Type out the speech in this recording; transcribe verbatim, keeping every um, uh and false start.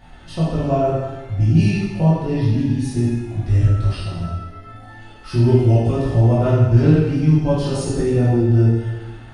Шатырлар бик каты җил исеп күтәреп ташлады. Шул ук вакыт һавадан бер дию патшасы пәйда булды.